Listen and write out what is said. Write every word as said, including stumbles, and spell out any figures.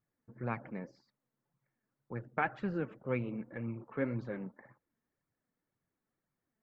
blackness, with patches of green and crimson